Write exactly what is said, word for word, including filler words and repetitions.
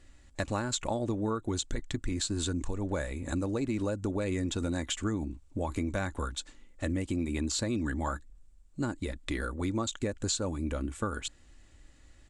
At last all the work was picked to pieces and put away, and the lady led the way into the next room, walking backwards, and making the insane remark, "Not yet, dear, we must get the sewing done first."